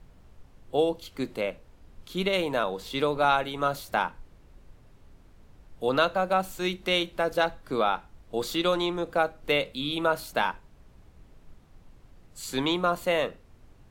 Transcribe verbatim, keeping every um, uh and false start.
大きくてきれいなお城がありました。お腹が空いていたジャックはお城に向かって言いました。すみません。